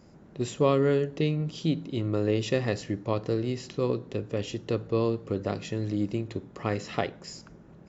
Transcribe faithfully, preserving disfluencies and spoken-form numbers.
The sweltering heat in Malaysia has reportedly slowed the vegetable production, leading to price hikes